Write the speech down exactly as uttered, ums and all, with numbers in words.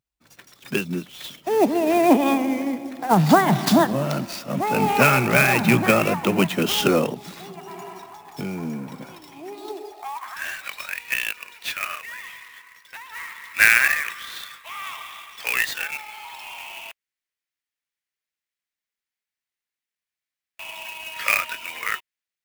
Business. Want something done right, you gotta do it yourself. Hmm. How do I handle Charlie? Knives. Poison. Car didn't work.